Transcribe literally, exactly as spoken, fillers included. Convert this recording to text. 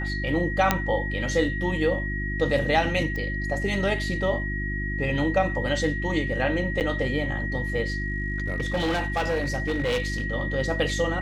en un campo que no es el tuyo, entonces realmente estás teniendo éxito, pero en un campo que no es el tuyo y que realmente no te llena. Entonces, claro, es como una falsa sensación de éxito. Entonces esa persona